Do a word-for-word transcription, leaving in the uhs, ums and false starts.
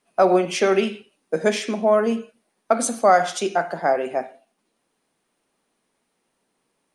a bhainseoirí, a thuismitheoirí agus a pháistí acu háirithe.